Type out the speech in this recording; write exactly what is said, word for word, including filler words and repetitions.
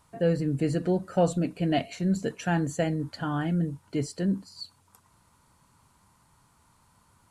those invisible cosmic connections that transcend time and distance.